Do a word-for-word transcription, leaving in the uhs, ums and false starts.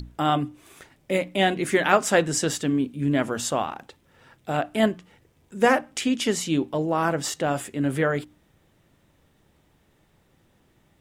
Um, and if you're outside the system, you never saw it. Uh, and that teaches you a lot of stuff in a very